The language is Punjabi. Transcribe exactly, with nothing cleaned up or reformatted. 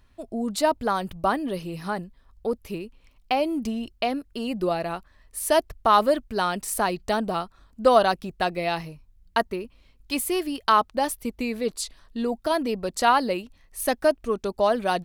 ਊਰਜਾ ਪਲਾਂਟ ਬਣ ਰਹੇ ਹਨ, ਉੱਥੇ ਐੱਨ ਡੀ ਐੱਮ ਏ ਦੁਆਰਾ ਸੱਤ ਪਾਵਰ ਪਲਾਂਟ ਸਾਈਟਾਂ ਦਾ ਦੌਰਾ ਕੀਤਾ ਗਿਆ ਹੈ ਅਤੇ ਕਿਸੇ ਵੀ ਆਪਦਾ ਸਥਿਤੀ ਵਿੱਚ ਲੋਕਾਂ ਦੇ ਬਚਾਅ ਲਈ ਸਖ਼ਤ ਪ੍ਰੋਟੋਕਾਲ ਰਾਜ